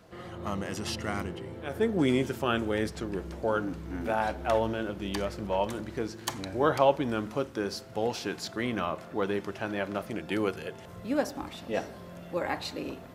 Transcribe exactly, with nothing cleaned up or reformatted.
um, as a strategy. I think we need to find ways to report mm-hmm. that element of the U S involvement, because yeah. we're helping them put this bullshit screen up where they pretend they have nothing to do with it. U S Marshals yeah. were actually